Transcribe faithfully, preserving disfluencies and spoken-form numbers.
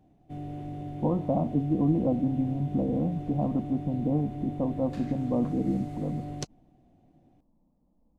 Volta is the only Argentinian player to have represented the South African Barbarians club.